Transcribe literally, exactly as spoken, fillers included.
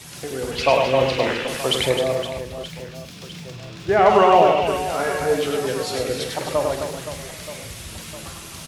I think we ever saw it once when it first came out. Yeah, overall, I, I enjoyed the episode. It's kind of like